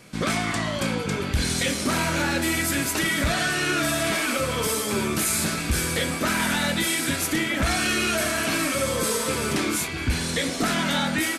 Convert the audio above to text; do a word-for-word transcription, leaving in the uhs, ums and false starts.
Oh, im Paradies ist die Hölle los. Im Paradies ist die Hölle los. Im Paradies